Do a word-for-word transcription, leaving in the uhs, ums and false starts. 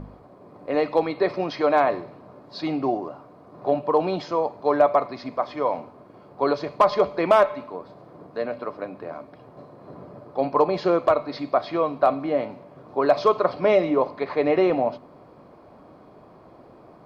En el comité funcional, sin duda, compromiso con la participación, con los espacios temáticos de nuestro Frente Amplio. Compromiso de participación también con los otros medios que generemos